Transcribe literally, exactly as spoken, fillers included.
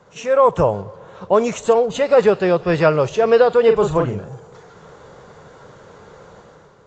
sierotą. Oni chcą uciekać od tej odpowiedzialności, a my na to nie pozwolimy.